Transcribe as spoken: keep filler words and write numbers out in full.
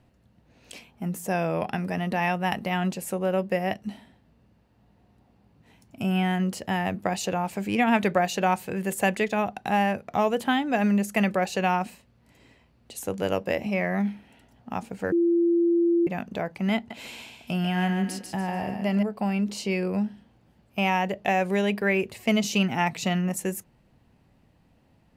And so I'm going to dial that down just a little bit and uh, brush it off. Of, you don't have to brush it off of the subject all, uh, all the time, but I'm just going to brush it off just a little bit here off of her. We don't darken it. And uh, then we're going to add a really great finishing action. This is